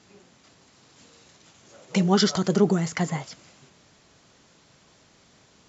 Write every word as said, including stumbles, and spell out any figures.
ты можешь что то другое сказать